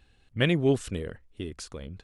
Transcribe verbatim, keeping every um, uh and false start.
"Many Wulfnir," he exclaimed.